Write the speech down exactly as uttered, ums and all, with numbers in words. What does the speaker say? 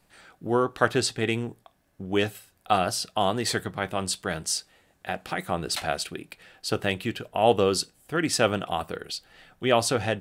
were participating with us on the CircuitPython sprints at PyCon this past week. So thank you to all those thirty-seven authors. We also had